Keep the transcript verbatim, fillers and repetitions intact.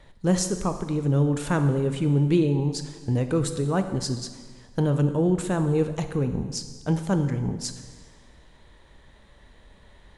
less the property of an old family of human beings and their ghostly likenesses, than of an old family of echoings and thunderings,